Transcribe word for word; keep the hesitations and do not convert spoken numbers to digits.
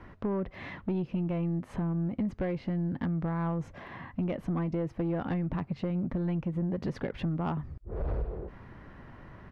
board, where you can gain some inspiration and browse and get some ideas for your own packaging. The link is in the description bar.